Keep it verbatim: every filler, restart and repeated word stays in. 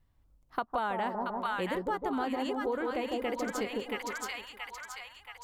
அப்பாடா, எதிர்பார்த்த மாதிரியே பொருள் கைக்கு கிடைச்சிடுச்சு.